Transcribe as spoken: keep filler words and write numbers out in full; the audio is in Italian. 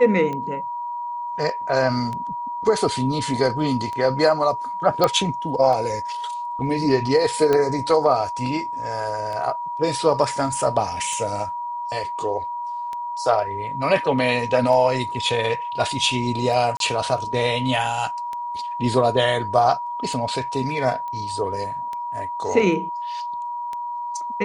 Evidentemente. E, ehm, questo significa quindi che abbiamo la, la percentuale, come dire, di essere ritrovati, eh, penso abbastanza bassa. Ecco, sai, non è come da noi che c'è la Sicilia, c'è la Sardegna, l'isola d'Elba. Qui sono settemila isole, ecco. Sì,